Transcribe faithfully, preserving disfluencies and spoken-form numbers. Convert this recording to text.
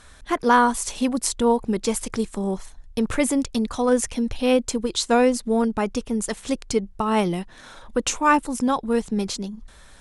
At last he would stalk majestically forth, imprisoned in collars compared to which those worn by Dickens's afflicted Byler were trifles not worth mentioning.